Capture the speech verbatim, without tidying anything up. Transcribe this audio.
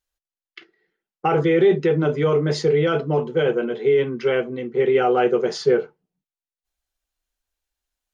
Arferid defnyddio'r mesuriad modfedd yn yr hen drefn imperialaidd o fesur.